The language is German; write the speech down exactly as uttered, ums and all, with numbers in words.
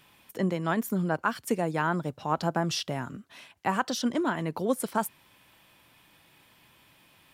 In den neunzehnhundertachtziger Jahren Reporter beim Stern. Er hatte schon immer eine große Faszination